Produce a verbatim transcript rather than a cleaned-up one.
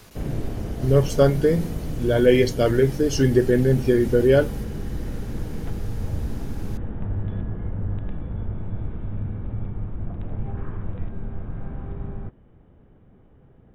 No obstante, la ley establece su independencia editorial.